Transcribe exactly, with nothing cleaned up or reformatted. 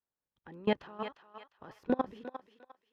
अन्यथा अस्माभिः